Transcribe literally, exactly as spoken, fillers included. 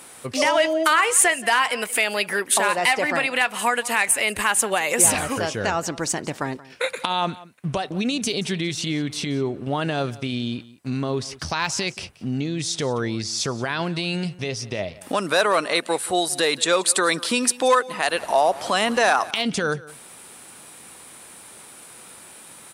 Oops. Now, if I sent that in the family group chat, oh, everybody different. would have heart attacks and pass away. Yeah, so. That's a sure. thousand percent different. Um, but we need to introduce you to one of the most classic news stories surrounding this day. One veteran April Fool's Day jokester in Kingsport had it all planned out. Enter